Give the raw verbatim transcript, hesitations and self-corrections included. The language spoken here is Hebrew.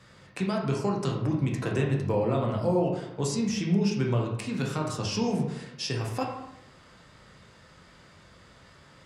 כמעט בכל תרבות מתקדמת בעולם הנאור עושים שימוש במרכיב אחד חשוב שהפך